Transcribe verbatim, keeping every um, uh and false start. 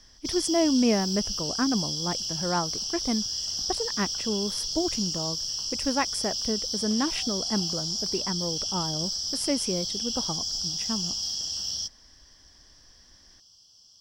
It was no mere mythical animal like the heraldic griffin, but an actual sporting dog, which was accepted as a national emblem of the Emerald Isle, associated with the harp and the shamrock.